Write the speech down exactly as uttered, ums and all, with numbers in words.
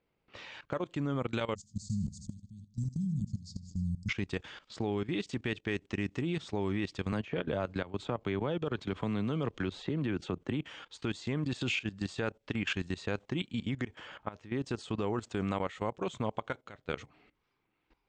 Короткий номер для вас. Пишите слово «Вести» пять пять три три, слово «Вести» в начале, а для WhatsApp и Viber телефонный номер плюс семь девятьсот три сто семьдесят шестьдесят три шестьдесят три, и Игорь ответит с удовольствием на ваш вопрос. Ну а пока к кортежу.